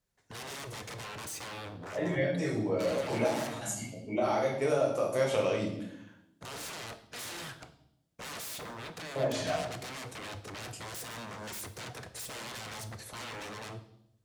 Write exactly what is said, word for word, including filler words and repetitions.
ايوه يا ابني، وكلها حاجات خفيفه، كلها حاجات كده تقطيع شرايين. ماشي يا عم.